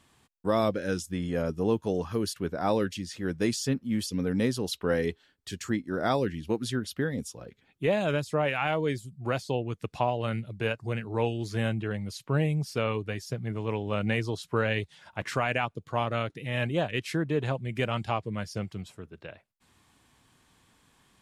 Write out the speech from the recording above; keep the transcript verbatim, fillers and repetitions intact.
Rob, as the uh, the local host with allergies here, they sent you some of their nasal spray to treat your allergies. What was your experience like? Yeah, that's right. I always wrestle with the pollen a bit when it rolls in during the spring. So they sent me the little uh, nasal spray. I tried out the product, and yeah, it sure did help me get on top of my symptoms for the day.